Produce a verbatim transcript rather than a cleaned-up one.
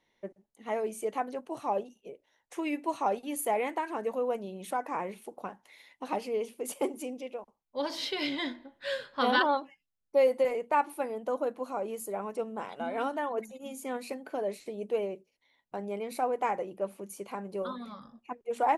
还有一些他们就不好意，出于不好意思啊，人家当场就会问你，你刷卡还是付款，还是付现金这种。我去，好吧。然后，对对，大部分人都会不好意思，然后就买了。然后，但是我记忆印象深刻的是一对，呃，年龄稍微大的一个夫妻，他们就，嗯他们就说，哎，